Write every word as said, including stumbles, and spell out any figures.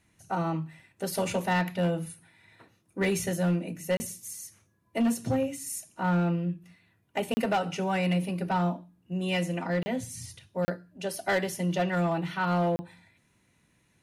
Um, the social fact of racism exists in this place. Um, I think about joy, and I think about me as an artist, or just artists in general, and how